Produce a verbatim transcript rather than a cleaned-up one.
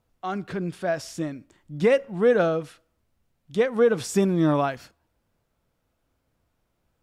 unconfessed sin. Get rid of, get rid of sin in your life.